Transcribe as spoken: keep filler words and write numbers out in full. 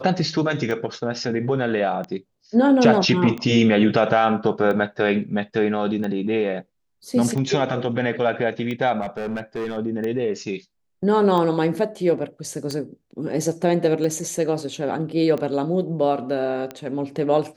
tanti strumenti che possono essere dei buoni alleati. No, no, no, ma ChatGPT mi aiuta tanto per mettere, in- mettere in ordine le idee. sì, Non sì. funziona tanto bene con la creatività, ma per mettere in ordine le idee, sì. No, no, no, ma infatti io per queste cose, esattamente per le stesse cose, cioè anche io per la mood board, eh, cioè molte volte